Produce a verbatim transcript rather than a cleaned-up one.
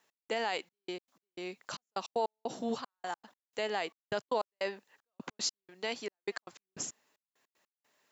then like they they cause the whole hoo-ha lah. Then like the two of them approach him, then he like very confused.